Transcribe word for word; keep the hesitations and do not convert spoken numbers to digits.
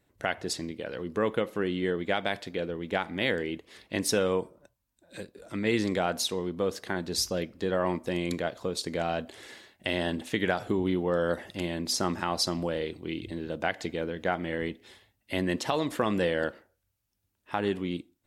practicing together. We broke up for a year. We got back together. We got married. And so uh, amazing God story. We both kind of just like did our own thing, got close to God, and figured out who we were. And somehow, some way, we ended up back together, got married. And then tell them from there, how did we